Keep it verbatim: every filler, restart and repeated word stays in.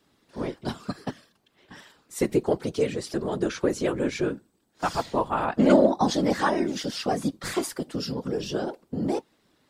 Oui. C'était compliqué justement de choisir le jeu par rapport à elle. Non, en général, je choisis presque toujours le jeu, mais